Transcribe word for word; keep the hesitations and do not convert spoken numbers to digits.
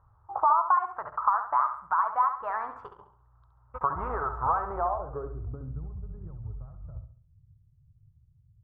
Qualifies for the Carfax buyback guarantee. For years, Ramey Auto Group has been doing